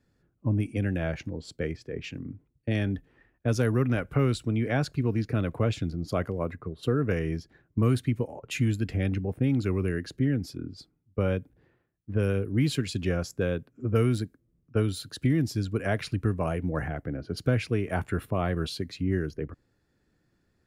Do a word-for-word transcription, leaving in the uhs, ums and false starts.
on the International Space Station. And as I wrote in that post, when you ask people these kind of questions in psychological surveys, most people choose the tangible things over their experiences. But the research suggests that those those experiences would actually provide more happiness, especially after five or six years. They